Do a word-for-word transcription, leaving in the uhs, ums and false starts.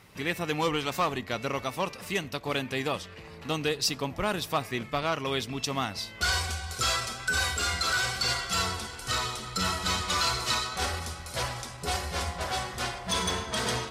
Gentileza de Muebles La Fábrica, de Rocafort ciento cuarenta y dos, donde si comprar es fácil, pagarlo es mucho más.